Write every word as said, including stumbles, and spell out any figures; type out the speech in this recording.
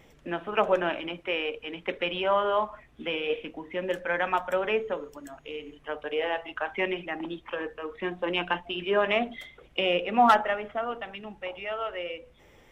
Nosotros, bueno, en este en este periodo de ejecución del programa Progreso, que bueno, eh, nuestra autoridad de aplicación es la ministra de Producción, Sonia Castiglione, eh, hemos atravesado también un periodo de,